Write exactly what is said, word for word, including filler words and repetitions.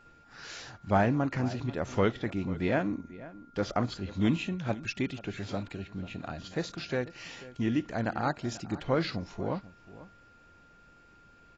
Weil man kann sich mit Erfolg dagegen wehren. Das Amtsgericht München hat bestätigt durch das Landgericht München eins festgestellt, hier liegt eine arglistige Täuschung vor.